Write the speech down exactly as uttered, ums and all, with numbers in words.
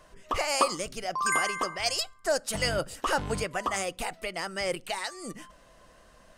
है, लेकिन अब की बारी तो मेरी, तो चलो अब मुझे बनना है कैप्टन अमेरिका।